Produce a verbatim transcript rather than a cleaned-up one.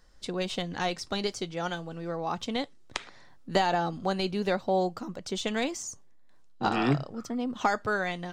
situation. I explained it to Jonah when we were watching it, that um, when they do their whole competition race, mm-hmm. uh, what's her name? Harper and uh,